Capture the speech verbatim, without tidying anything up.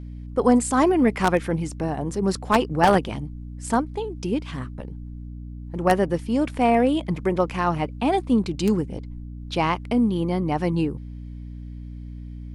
But when Simon recovered from his burns and was quite well again, something did happen. And whether the Field Fairy and Brindle Cow had anything to do with it, Jack and Nina never knew.